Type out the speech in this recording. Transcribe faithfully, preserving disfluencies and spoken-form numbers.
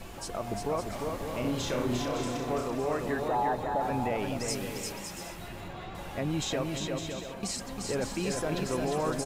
of the brook, and ye shall eat for the Lord your God seven days. And ye shall feast at a feast unto the Lord